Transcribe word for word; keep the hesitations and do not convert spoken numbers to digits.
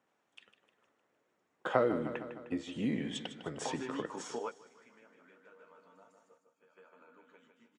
Code is used when secrets